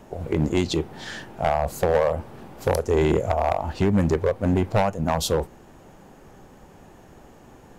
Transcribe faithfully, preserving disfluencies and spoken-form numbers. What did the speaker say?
in Egypt uh, for for the uh, Human Development Report, and also